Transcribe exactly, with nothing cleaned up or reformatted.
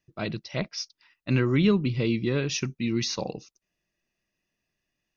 by the text and a real behavior should be resolved.